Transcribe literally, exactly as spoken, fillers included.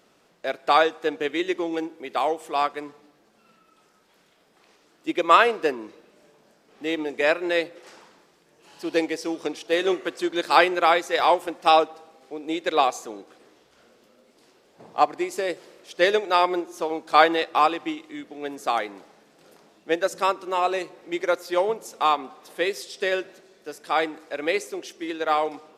erteilten Bewilligungen mit Auflagen. Die Gemeinden nehmen gerne zu den Gesuchen Stellung bezüglich Einreise, Aufenthalt und Niederlassung. Aber diese Stellungnahmen sollen keine Alibiübungen sein. Wenn das kantonale Migrationsamt feststellt, dass kein Ermessungsspielraum